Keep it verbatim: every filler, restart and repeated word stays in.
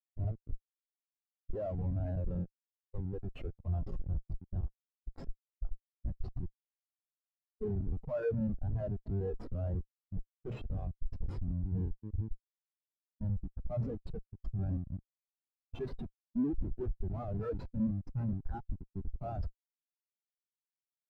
Yeah, when I had a, a literature class next week, the requirement I had to do it, so I pushed it off and because I took the time just to move it with the while, you're spending time after the class,